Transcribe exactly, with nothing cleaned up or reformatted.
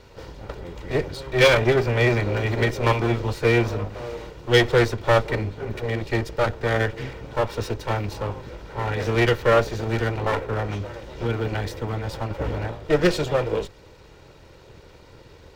It, yeah, he was amazing. You know, he made some unbelievable saves, and the way he plays the puck and, and communicates back there helps us a ton. So uh, he's a leader for us. He's a leader in the locker room, and it would have been nice to win this one for a minute. Yeah, this is one of those